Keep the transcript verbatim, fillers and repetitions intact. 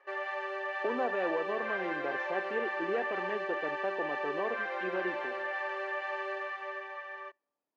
Una veu enormement versàtil li ha permès de cantar com a tenor i baríton.